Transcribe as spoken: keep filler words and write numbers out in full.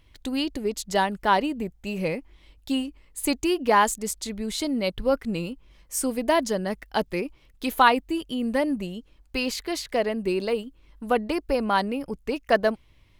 tweet ਵਿੱਚ ਜਾਣਕਾਰੀ ਦਿੱਤੀ ਹੈ ਕਿ ਸਿਟੀ ਗੈਸ ਡਿਸਟ੍ਰੀਬਿਊਸ਼ਨ ਨੈੱਟਵਰਕ ਨੇ ਸੁਵਿਧਾਜਨਕ ਅਤੇ ਕਿਫ਼ਾਇਤੀ ਈਂਧਨ ਦੀ ਪੇਸ਼ਕਸ਼ ਕਰਨ ਦੇ ਲਈ ਵੱਡੇ ਪੈਮਾਨੇ ਉੱਤੇ ਕਦਮ